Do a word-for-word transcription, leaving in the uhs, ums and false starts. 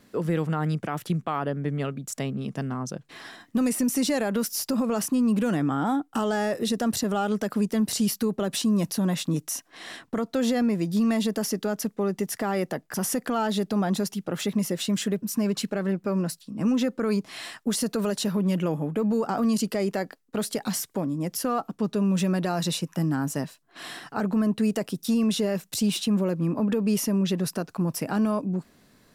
o vyrovnání práv, tím pádem by měl být stejný ten název. No myslím si, že radost z toho vlastně nikdo nemá, ale že tam převládl takový ten přístup lepší něco než nic. Protože my vidíme, že ta situace politická je tak zaseklá, že to manželství pro všechny se vším všude s největší pravděpodobností nemůže projít. Už se to vleče hodně dlouhou dobu a oni říkají tak prostě aspoň něco a potom můžeme dál řešit ten název. Argumentují taky tím, že v příštím volebním období se může dostat k moci ANO, Bůh